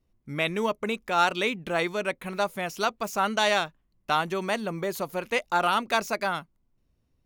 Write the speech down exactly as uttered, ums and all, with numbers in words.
ਮੈਨੂੰ ਆਪਣੀ ਕਾਰ ਲਈ ਡਰਾਈਵਰ ਰੱਖਣ ਦਾ ਫੈਸਲਾ ਪਸੰਦ ਆਇਆ ਤਾਂ ਜੋ ਮੈਂ ਲੰਬੇ ਸਫ਼ਰ 'ਤੇ ਆਰਾਮ ਕਰ ਸਕਾਂ।